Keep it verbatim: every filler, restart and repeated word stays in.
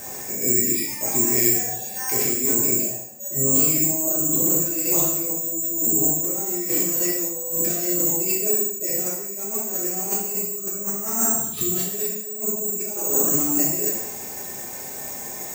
es difícil, así que, que sí, estoy contento. Nosotros dimos, nosotros dimos aquí un programa y eso ha ido cayendo un poquito, esta vez digamos que la primera parte de la semana, si no es complicado,